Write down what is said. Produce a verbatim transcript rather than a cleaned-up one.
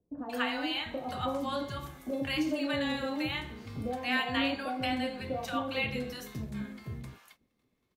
खाए हुए हैं, तो ऑफ कोर्स जो फ्रेशली बनाए होते हैं दे आर नाइन और ten and with chocolate is just